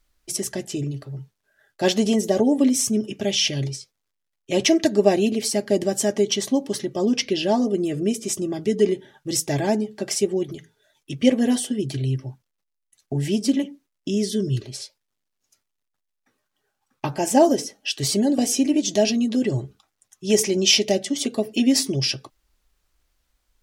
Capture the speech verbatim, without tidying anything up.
вместе с Котельниковым. Каждый день здоровались с ним и прощались. И о чем-то говорили, всякое двадцатое число после получки жалования вместе с ним обедали в ресторане, как сегодня, и первый раз увидели его. Увидели и изумились. Оказалось, что Семен Васильевич даже не дурен, если не считать усиков и веснушек,